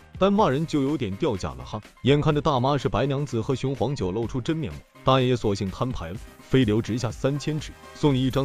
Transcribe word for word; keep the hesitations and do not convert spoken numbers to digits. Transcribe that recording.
但骂人就有点掉价了哈。眼看着大妈是白娘子和雄黄酒露出真面目，大爷索性摊牌了，飞流直下三千尺，送你一张